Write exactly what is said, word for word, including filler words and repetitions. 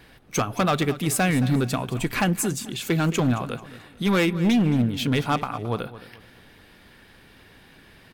转换到这个第三人称的角度去看自己是非常重要的，因为命运你是没法把握的。